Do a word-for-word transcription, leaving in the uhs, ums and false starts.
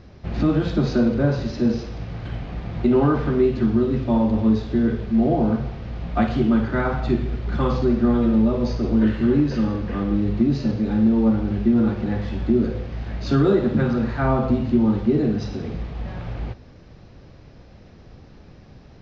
Phil Driscoll said it best. He says, in order for me to really follow the Holy Spirit more, I keep my craft to constantly growing in the level so that when He breathes on, on me to do something, I know what I'm going to do and I can actually do it. So it really depends on how deep you want to get in this thing.